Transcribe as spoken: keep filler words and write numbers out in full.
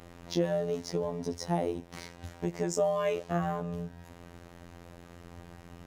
journey to undertake, because I am